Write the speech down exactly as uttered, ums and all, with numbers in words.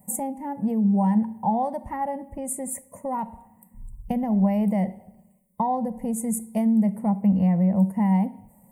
At the same time, you want all the pattern pieces cropped in a way that all the pieces in the cropping area, okay?